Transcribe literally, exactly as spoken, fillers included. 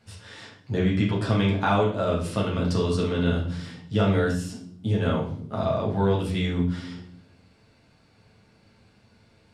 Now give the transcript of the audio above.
maybe people coming out of fundamentalism in a young earth, you know, uh, worldview,